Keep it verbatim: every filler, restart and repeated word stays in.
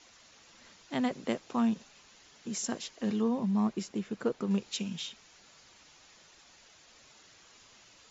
And at that point, in such a low amount, it's difficult to make change.